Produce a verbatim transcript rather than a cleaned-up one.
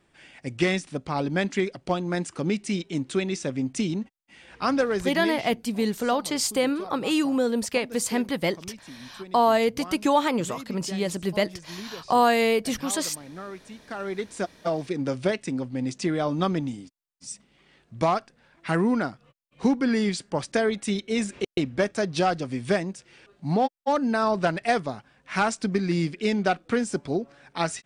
against the Parliamentary Appointments Committee in twenty seventeen. Briterne, at de ville få lov til at stemme om E U-medlemskab, hvis han blev valgt. Og det, det gjorde han jo så, kan man sige, altså blev valgt. Og det skulle så... in the vetting of ministerial nominees. But Haruna, who believes posterity is a better judge of events, more now than ever has to believe in that principle as